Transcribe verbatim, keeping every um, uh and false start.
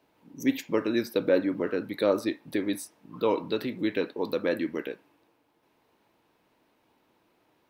which button is the menu button, because it, there is no, nothing written on the menu button.